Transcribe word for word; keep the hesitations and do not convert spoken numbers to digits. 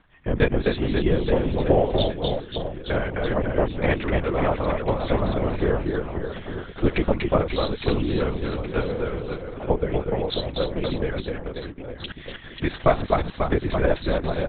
and then the C E S A falls, and Andrew and the last here, here, looking at the C E O, other events, maybe there, there, this fast, fast, fast, this last, that,